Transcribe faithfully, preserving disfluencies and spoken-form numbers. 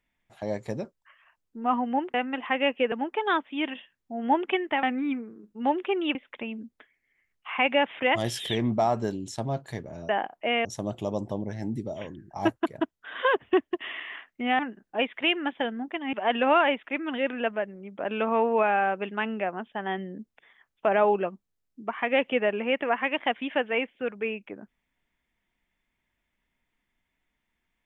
حاجة كده. ما هو ممكن تعمل حاجة كده، ممكن عصير وممكن تعمل، ممكن يبقى ايس كريم، حاجة ايس فريش. كريم بعد السمك هيبقى ده آه، سمك لبن تمر هندي بقى والعك يعني. يعني ايس كريم مثلا ممكن يبقى اللي هو ايس كريم من غير لبن، يبقى اللي هو بالمانجا مثلا، فراولة، بحاجة كده اللي هي تبقى حاجة خفيفة زي السوربيه كده.